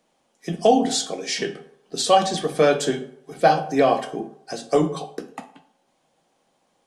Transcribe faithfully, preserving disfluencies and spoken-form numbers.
In older scholarship, the site is referred to without the article as O C O P.